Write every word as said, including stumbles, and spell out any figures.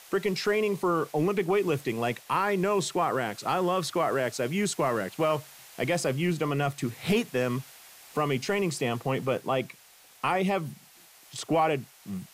freaking training for Olympic weightlifting. Like, I know squat racks. I love squat racks. I've used squat racks. Well, I guess I've used them enough to hate them from a training standpoint, but like, I have squatted